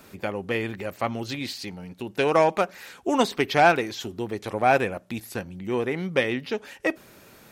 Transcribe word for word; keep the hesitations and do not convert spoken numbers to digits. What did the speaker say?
italo-belga famosissimo in tutta Europa, uno speciale su dove trovare la pizza migliore in Belgio e